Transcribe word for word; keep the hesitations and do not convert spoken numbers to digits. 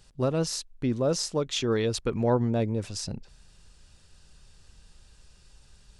Let us be less luxurious but more magnificent.